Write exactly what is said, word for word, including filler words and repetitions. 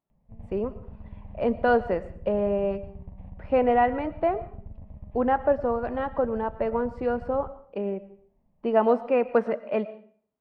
¿sí? Entonces, eh, generalmente una persona con un apego ansioso, eh, digamos que pues el